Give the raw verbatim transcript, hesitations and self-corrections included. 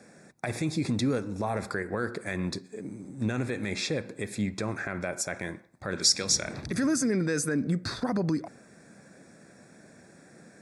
I think you can do a lot of great work and none of it may ship if you don't have that second part of the skill set. If you're listening to this, then you probably